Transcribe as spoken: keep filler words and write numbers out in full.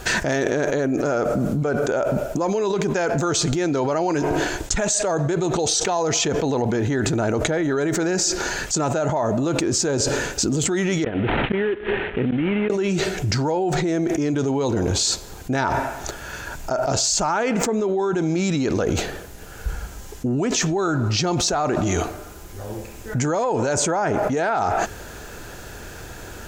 And, and uh, but uh, I'm going to look at that verse again, though. But I want to test our biblical scholarship a little bit here tonight. Okay, you ready for this? It's not that hard. Look, it says. So let's read it again. The Spirit immediately drove him into the wilderness. Now, aside from the word immediately, which word jumps out at you? Drove. Drove. That's right. Yeah.